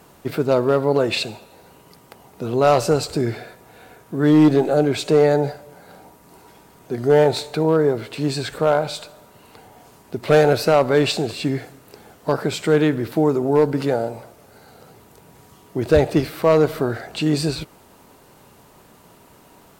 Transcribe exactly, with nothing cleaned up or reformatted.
for thy revelation that allows us to read and understand the grand story of Jesus Christ, the plan of salvation that you orchestrated before the world began. We thank thee, Father, for Jesus.